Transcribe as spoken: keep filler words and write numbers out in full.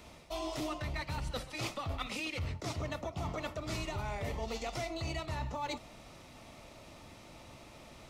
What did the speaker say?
Oh, I think I got the fever. I'm heated, bumping up, bumping up the meter. Label me a ringleader, mad party.